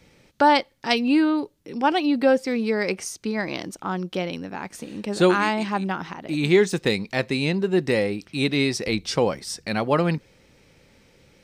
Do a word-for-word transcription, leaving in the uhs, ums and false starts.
But uh, you, why don't you go through your experience on getting the vaccine? Because so I have not had it. Here's the thing. At the end of the day, it is a choice. And I want to